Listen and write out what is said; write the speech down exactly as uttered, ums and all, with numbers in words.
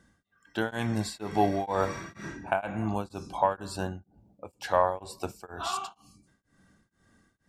During the Civil War, Hatton was a partisan of Charles the First.